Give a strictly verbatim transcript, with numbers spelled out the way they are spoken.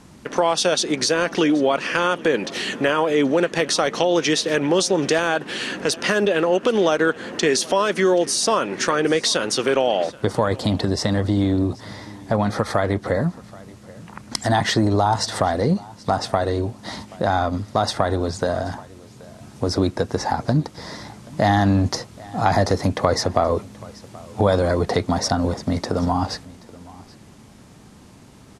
Process exactly what happened. Now a Winnipeg psychologist and Muslim dad has penned an open letter to his five-year-old son trying to make sense of it all. Before I came to this interview, I went for Friday prayer. And actually last Friday, last Friday, um, last Friday was the, was the week that this happened. And I had to think twice about whether I would take my son with me to the mosque.